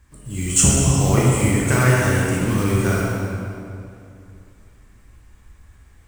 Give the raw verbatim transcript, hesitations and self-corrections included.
魚涌海裕街係點去㗎